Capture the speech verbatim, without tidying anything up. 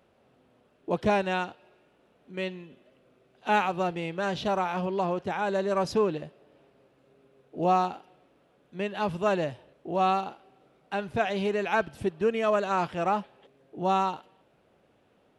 وكان من أعظم ما شرعه الله تعالى لرسوله ومن أفضله وأنفعه للعبد في الدنيا والآخرة،